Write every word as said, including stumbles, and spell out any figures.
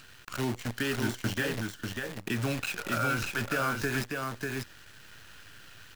préoccupé de ce que je gagne, de ce que je gagne. Et donc, et donc, euh, je m'étais intéressé, intéressé.